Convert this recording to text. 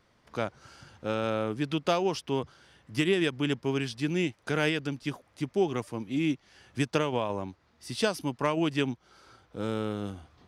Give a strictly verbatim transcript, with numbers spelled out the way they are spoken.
ввиду того, что деревья были повреждены короедом-типографом и ветровалом. Сейчас мы проводим